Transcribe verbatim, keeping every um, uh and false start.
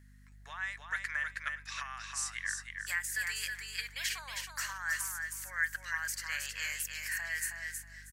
Why recommend, recommend a pause here? Yeah, so, yeah, the, so the initial, initial cause for the pause today is because